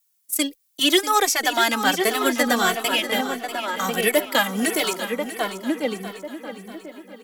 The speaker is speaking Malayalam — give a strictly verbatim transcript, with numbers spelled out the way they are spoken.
ഇരുന്നൂറ് ശതമാനം വർധനമുണ്ടെന്ന വാർത്ത കേട്ട് അവരുടെ കണ്ണു തെളിഞ്ഞു.